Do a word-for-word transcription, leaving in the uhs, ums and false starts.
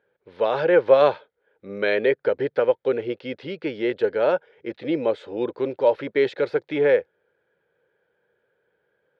واہ رے واہ! میں نے کبھی توقع نہیں کی تھی کہ یہ جگہ اتنی مسحور کن کافی پیش کر سکتی ہے۔